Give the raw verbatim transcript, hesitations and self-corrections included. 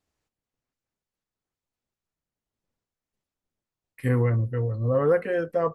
Qué bueno, qué bueno. La verdad que está